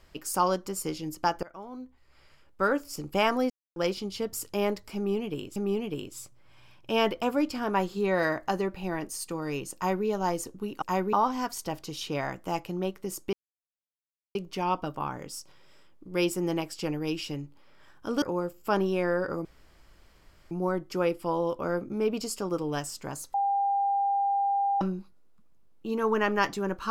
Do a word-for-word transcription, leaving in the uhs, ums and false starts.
make solid decisions about their own births and families, relationships, and communities. communities. And every time I hear other parents' stories, I realize we I re- all have stuff to share that can make this big, big job of ours, raising the next generation, a little or funnier or more joyful or maybe just a little less stressful. Um, you know, when I'm not doing a podcast,